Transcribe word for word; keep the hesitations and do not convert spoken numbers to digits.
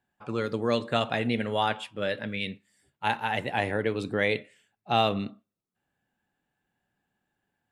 popular. The World Cup, I didn't even watch, but I mean, I I, I heard it was great. Um,